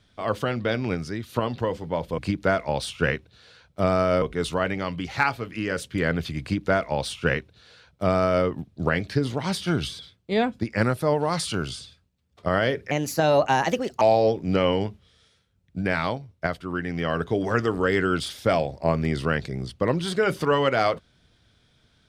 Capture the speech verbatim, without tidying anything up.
Our friend Ben Lindsay from Pro Football Focus, keep that all straight, uh, is writing on behalf of E S P N, if you could keep that all straight, uh, ranked his rosters. Yeah. The N F L rosters. All right. And so uh, I think we all know now, after reading the article, where the Raiders fell on these rankings. But I'm just going to throw it out.